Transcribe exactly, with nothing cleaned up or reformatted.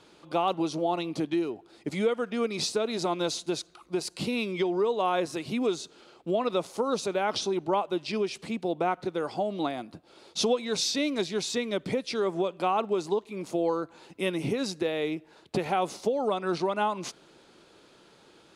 God was wanting to do. If you ever do any studies on this, this, this king, you'll realize that he was one of the first that actually brought the Jewish people back to their homeland. So what you're seeing is you're seeing a picture of what God was looking for in his day, to have forerunners run out and